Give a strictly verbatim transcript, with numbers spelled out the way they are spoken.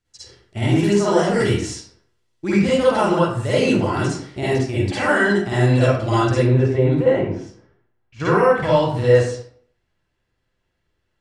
and even celebrities. We pick up on what they want, and in turn, end up wanting the same things. Girard called this